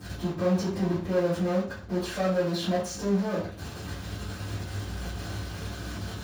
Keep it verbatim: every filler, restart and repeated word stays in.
He pointed to the pail of milk which Father de Smet still held.